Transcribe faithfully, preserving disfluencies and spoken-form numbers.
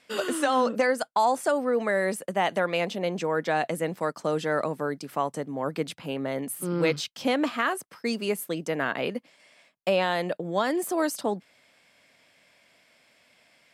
So there's also rumors that their mansion in Georgia is in foreclosure over defaulted mortgage payments, mm. which Kim has previously denied. And one source told